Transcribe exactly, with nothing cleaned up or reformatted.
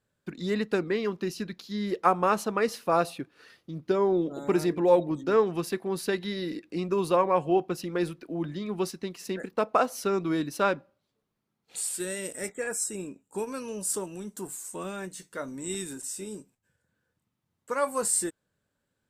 E ele também é um tecido que amassa mais fácil. Então, por Ah, exemplo, o entendi. algodão, você consegue ainda usar uma roupa assim, mas o, o linho você tem que sempre estar passando ele, sabe? Sei, é que assim, como eu não sou muito fã de camisa, assim, pra você.